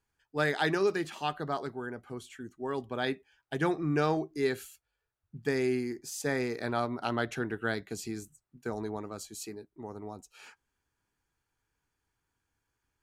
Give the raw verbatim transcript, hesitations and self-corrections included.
Like, I know that they talk about like we're in a post-truth world, but I, I don't know if they say, and um, I might turn to Greg because he's the only one of us who's seen it more than once.